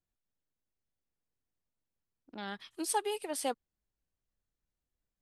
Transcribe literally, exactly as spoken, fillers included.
Ah, não sabia que você